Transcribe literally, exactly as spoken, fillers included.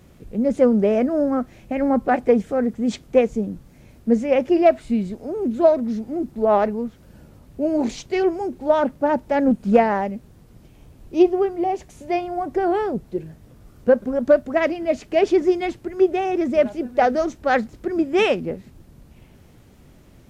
Eu não sei onde é, é numa, é numa parte aí de fora que diz que tecem. Mas é, aquilo é preciso uns órgãos muito largos, um restelo muito largo para estar no tear, e duas mulheres que se deem uma com a outra, para, para pegarem nas queixas e nas primideiras. É preciso botar dois pares de primideiras.